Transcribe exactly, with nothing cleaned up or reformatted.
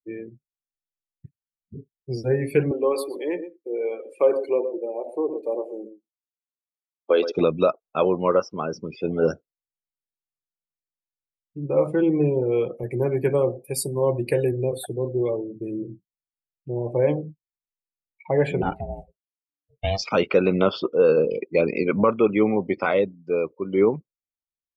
إيه. زي فيلم اللي هو اسمه ايه فايت كلاب ده، عارفه ولا تعرفه؟ فايت كلاب؟ لا، اول مره اسمع اسم الفيلم ده. ده فيلم اجنبي كده، بتحس ان هو بيكلم نفسه برضه او بي... هو فاهم حاجه شبه كده. يصحى يكلم نفسه، آه، يعني برضو اليوم بيتعاد كل يوم.